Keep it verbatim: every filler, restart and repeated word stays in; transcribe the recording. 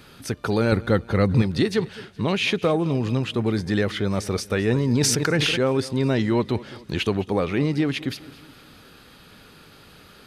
Клэр как к родным детям, но считала нужным, чтобы разделявшее нас расстояние не сокращалось ни на йоту, и чтобы положение девочки...